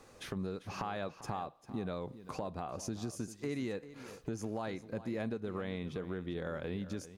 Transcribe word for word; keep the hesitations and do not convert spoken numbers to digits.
from the high up top, you know, clubhouse. There's just this idiot, this light at the end of the range at Riviera, and he just